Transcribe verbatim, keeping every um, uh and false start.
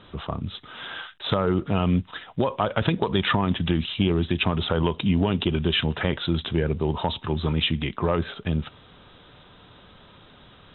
the funds. So um, what I, I think what they're trying to do here is they're trying to say, look, you won't get additional taxes to be able to build hospitals unless you get growth, and